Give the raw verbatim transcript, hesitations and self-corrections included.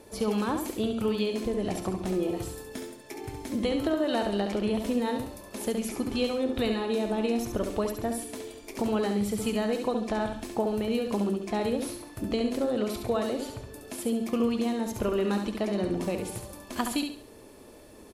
más incluyente de las compañeras. Dentro de la relatoría final se discutieron en plenaria varias propuestas como la necesidad de contar con medios comunitarios dentro de los cuales se incluyan las problemáticas de las mujeres, así